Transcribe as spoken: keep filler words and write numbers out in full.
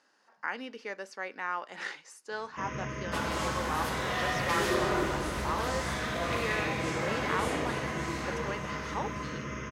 I need to hear this right now, and I still have that feeling of overwhelmed. I just want a solid, clear, laid out plan that's going to help me